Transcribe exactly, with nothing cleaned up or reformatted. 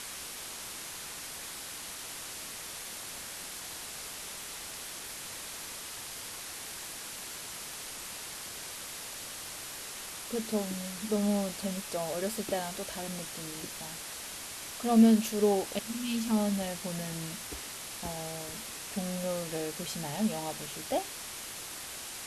그쵸. 너무 재밌죠. 어렸을 때랑 또 다른 느낌이니까. 그러면 주로 애니메이션을 보는 어, 종류를 보시나요? 영화 보실 때?